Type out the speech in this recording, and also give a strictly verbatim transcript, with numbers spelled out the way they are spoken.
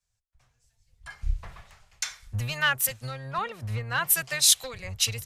двенадцать ноль ноль в двенадцатой школе. Через